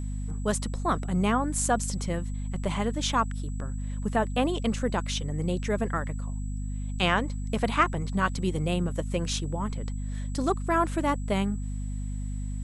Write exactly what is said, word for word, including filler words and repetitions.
was to plump a noun substantive at the head of the shopkeeper without any introduction in the nature of an article, and, if it happened not to be the name of the thing she wanted, to look round for that thing